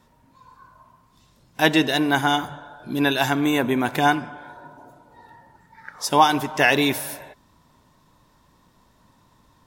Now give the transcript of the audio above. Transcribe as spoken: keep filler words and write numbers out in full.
أجد أنها من الأهمية بمكان، سواء في التعريف